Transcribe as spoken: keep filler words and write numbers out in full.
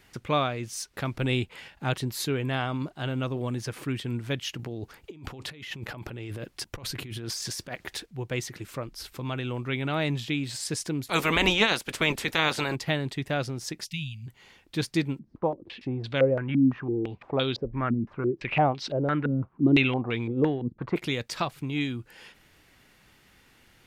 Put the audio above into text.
supplies company out in Suriname, and another one is a fruit and vegetable importation company that prosecutors suspect were basically fronts for money laundering. And I N G's systems over many years between two thousand ten and two thousand sixteen just didn't spot these very unusual flows of money through its accounts. And under money laundering laws, particularly a tough new